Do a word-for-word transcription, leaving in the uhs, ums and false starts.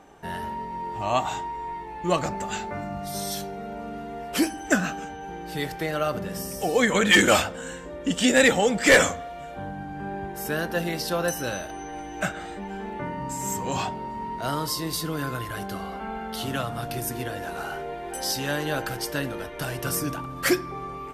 ああ、わかった。フィフティーンラブです。おいおい龍河、いきなり本気かよ。先手必勝です。そう。安心しろ八神ライト。キラー負けず嫌いだが試合には勝ちたいのが大多数だ。